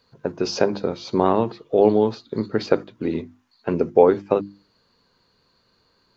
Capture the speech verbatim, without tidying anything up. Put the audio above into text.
at the center smiled almost imperceptibly, and the boy felt